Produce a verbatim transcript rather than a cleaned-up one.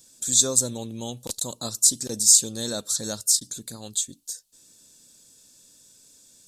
Plusieurs amendements portant articles additionnels après l'article quarante-huit.